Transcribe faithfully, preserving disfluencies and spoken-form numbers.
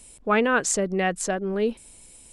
"Why not?" said Ned suddenly.